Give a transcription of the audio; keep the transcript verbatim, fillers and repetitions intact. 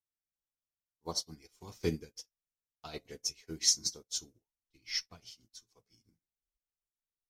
Was man hier vorfindet, eignet sich höchstens dazu, die Speichen zu verbiegen.